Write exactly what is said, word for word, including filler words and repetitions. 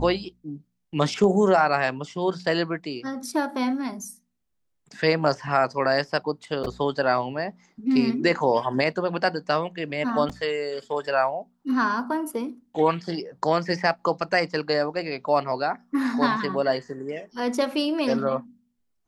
कोई मशहूर आ रहा है, मशहूर सेलिब्रिटी। अच्छा, फेमस। फेमस, हाँ, थोड़ा ऐसा कुछ सोच रहा हूँ मैं। कि हम्म। देखो, हम- मैं तुम्हें बता देता हूँ कि मैं कौन हाँ। से सोच रहा हूँ। हाँ, कौन से? कौन सी कौन से से आपको पता ही चल गया होगा कि कौन होगा। कौन सी हाँ। बोला इसलिए। अच्छा, फीमेल है? चलो।